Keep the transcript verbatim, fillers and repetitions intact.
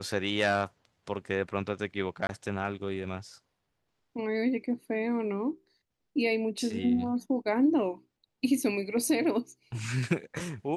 sería porque de pronto te equivocaste en algo y demás. Ay, oye, qué feo, ¿no? Y hay muchos Sí. niños jugando y son muy groseros.